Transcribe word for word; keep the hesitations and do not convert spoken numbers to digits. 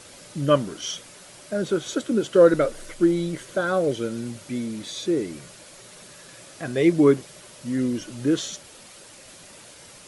numbers. And it's a system that started about three thousand B C. And they would use this